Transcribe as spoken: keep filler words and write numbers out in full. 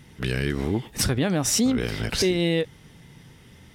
Bien, et vous ? Très bien, merci. Bien, merci. Et